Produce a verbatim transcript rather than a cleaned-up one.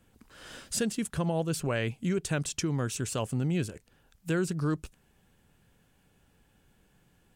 Since you've come all this way, you attempt to immerse yourself in the music. There's a group